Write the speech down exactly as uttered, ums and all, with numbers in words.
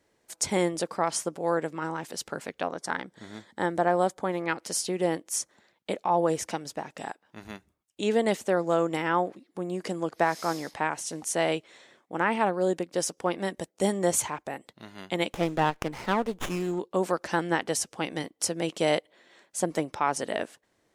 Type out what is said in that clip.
tens across the board of my life is perfect all the time. Mm-hmm. Um, but I love pointing out to students, it always comes back up. Mm-hmm. Even if they're low now, when you can look back on your past and say, when I had a really big disappointment, but then this happened mm-hmm. and it came back, and how did you overcome that disappointment to make it something positive?